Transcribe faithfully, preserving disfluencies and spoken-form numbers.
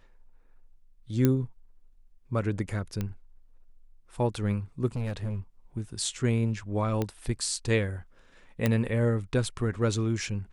"You," muttered the captain, faltering, looking at him with a strange, wild, fixed stare, and an air of desperate resolution,